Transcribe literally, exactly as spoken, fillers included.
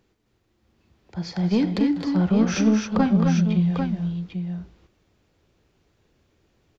посоветуй хорошую комедию